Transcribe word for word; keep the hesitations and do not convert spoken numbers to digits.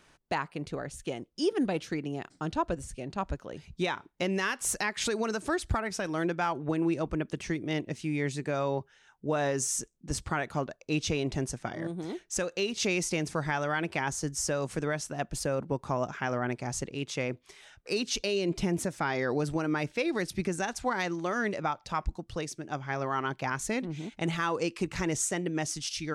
back into our skin, even by treating it on top of the skin topically. Yeah. And that's actually one of the first products I learned about when we opened up the treatment a few years ago was this product called H A Intensifier. Mm-hmm. So H A stands for hyaluronic acid. So for the rest of the episode, we'll call it hyaluronic acid H A. H A Intensifier was one of my favorites because that's where I learned about topical placement of hyaluronic acid mm-hmm. and how it could kind of send a message to your